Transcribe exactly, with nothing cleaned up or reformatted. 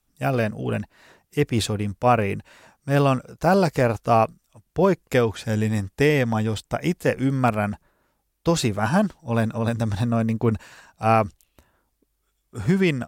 jälleen uuden episodin pariin. Meillä on tällä kertaa poikkeuksellinen teema, josta itse ymmärrän tosi vähän. Olen, olen tämmöinen noin niin kuin, ää, hyvin